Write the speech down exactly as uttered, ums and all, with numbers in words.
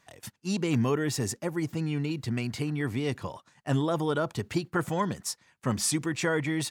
eBay Motors has everything you need to maintain your vehicle and level it up to peak performance, from superchargers,